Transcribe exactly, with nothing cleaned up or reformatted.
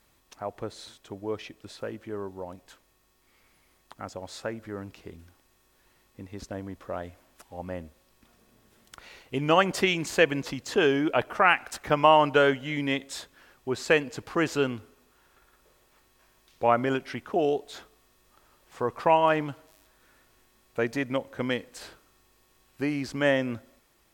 Help us to worship the Saviour aright as our Saviour and King. In his name we pray. Amen. In nineteen seventy-two, a cracked commando unit was sent to prison by a military court for a crime they did not commit. These men